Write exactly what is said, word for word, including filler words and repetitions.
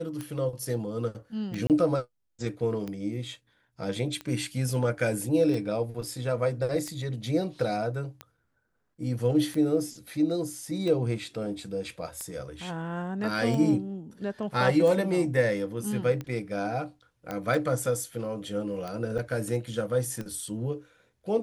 do final de semana, Hum. junta mais economias, a gente pesquisa uma casinha legal, você já vai dar esse dinheiro de entrada e vamos financi financia o restante das parcelas. Ah, não é Aí, tão, não é tão aí fácil olha assim, a minha não. ideia, você Hum. vai pegar, ah, vai passar esse final de ano lá, né, na casinha que já vai ser sua. Quando